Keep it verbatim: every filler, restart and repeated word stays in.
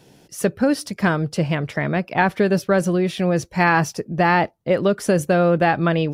supposed to come to Hamtramck after this resolution was passed, that it looks as though that money